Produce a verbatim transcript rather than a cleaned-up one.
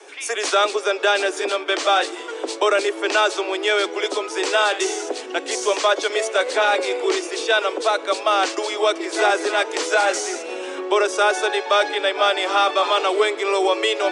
Siri zangu za ndani hazina mbebaji, bora nife nazo mwenyewe kuliko mzinadi. Na kitu ambacho mister Kagi kurisishana mpaka maadui wa kizazi na kizazi. Bora sasa nibaki na imani haba, maana wengi lo waamini